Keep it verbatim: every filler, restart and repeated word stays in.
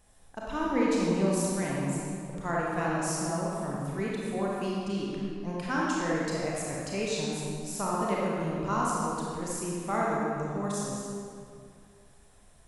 Upon reaching Mule Springs, the party found the snow from three to four feet deep, and contrary to expectations, saw that it would be impossible to proceed farther with the horses.